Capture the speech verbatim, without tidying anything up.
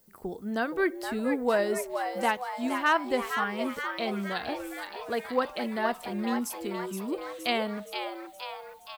Cool. Number two was that you have defined enough, like what enough means to you, and